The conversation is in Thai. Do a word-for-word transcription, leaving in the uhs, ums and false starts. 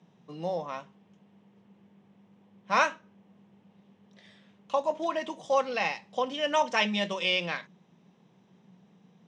มึงโง่ฮะฮะเขาก็พูดได้ทุกคนแหละคนที่จะนอกใจเมียตัวเองอ่ะ